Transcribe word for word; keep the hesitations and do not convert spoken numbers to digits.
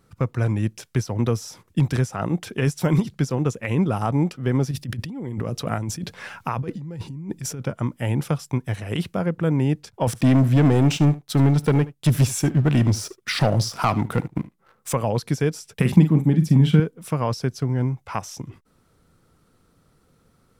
Planet besonders interessant. Er ist zwar nicht besonders einladend, wenn man sich die Bedingungen dort so ansieht, aber immerhin ist er der am einfachsten erreichbare Planet, auf dem wir Menschen zumindest eine gewisse Überlebenschance haben könnten. Vorausgesetzt, Technik und medizinische Voraussetzungen passen.